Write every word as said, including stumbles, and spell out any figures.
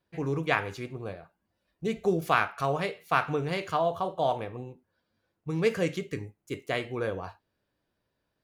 กูรู้ทุกอย่างในชีวิตมึงเลยเหรอนี่กูฝากเขาให้ฝากมึงให้เขาเข้ากองเนี่ยมึงมึงไม่เคยคิดถึงจิตใจกูเลยวะ